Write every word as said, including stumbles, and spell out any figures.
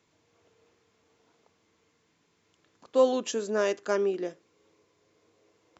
кто лучше знает камиля